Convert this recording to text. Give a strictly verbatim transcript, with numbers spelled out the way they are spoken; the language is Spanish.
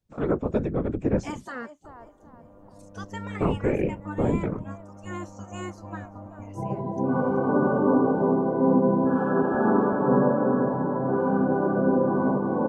Algo hipotético que tú quieres hacer. Exacto. ¿Tú te imaginas Ok, que, por ejemplo, cuéntame. tú tienes, tú tienes una novia, ¿cierto?